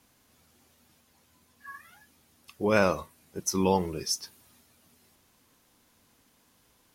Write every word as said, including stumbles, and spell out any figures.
Well, it's a long list.